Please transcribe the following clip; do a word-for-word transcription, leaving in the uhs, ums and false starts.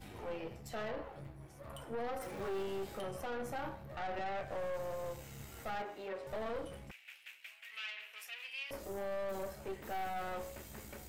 with child was with Constanza, a girl of five years old. My responsibility was pick up